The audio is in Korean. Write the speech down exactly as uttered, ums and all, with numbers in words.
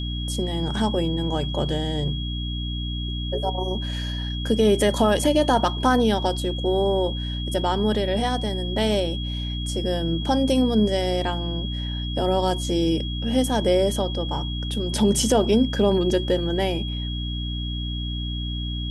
진행하고 있는 거 있거든. 그래서 그게 이제 거의 세 개 다 막판이어가지고 이제 마무리를 해야 되는데 지금 펀딩 문제랑 여러 가지 회사 내에서도 막 좀 정치적인 그런 문제 때문에